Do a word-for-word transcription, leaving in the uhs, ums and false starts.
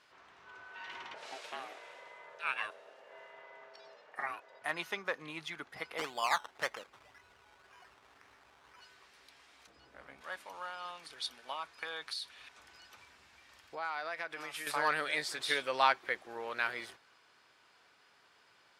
Anything that needs you to pick a lock, pick it. Having rifle rounds, there's some lock picks. Wow, I like how Demetrius is the one who instituted the lockpick rule. Now he's